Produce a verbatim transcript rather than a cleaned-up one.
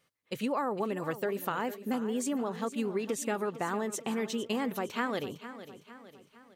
If you are a woman over thirty-five, magnesium will help you rediscover balance, energy, and vitality.